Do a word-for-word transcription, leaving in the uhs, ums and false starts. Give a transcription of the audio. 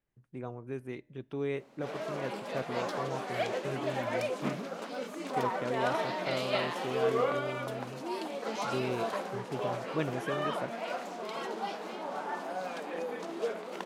Digamos, desde, yo tuve la oportunidad de escucharlo como apenas en el dos mil veintiuno, creo que había sacado ese álbum de, ¿cómo se llama? Bueno, ese donde está.